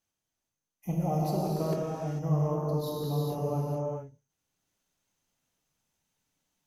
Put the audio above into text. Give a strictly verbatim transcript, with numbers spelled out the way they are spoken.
And also because I know about this rule of the world,